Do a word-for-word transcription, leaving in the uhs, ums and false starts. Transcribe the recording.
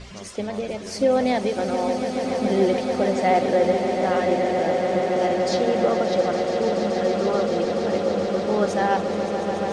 Il sistema di reazione avevano delle piccole serre verticali per il cibo, facevano il turno tra di loro, quindi per fare qualche cosa.